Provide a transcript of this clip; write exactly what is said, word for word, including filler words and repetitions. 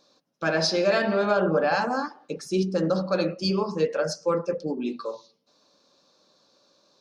Para llegar a Nueva Alborada existen dos colectivos de transporte público.